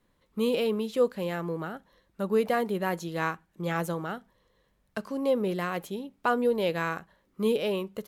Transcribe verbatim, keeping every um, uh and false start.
နေအိမ်မီးရှို့ခံရမှုမှာမကွေးတိုင်းဒေသကြီးကအများဆုံးပါအခုနှစ်မေလအထိပေါက်မြို့နယ်ကနေအိမ်တစ်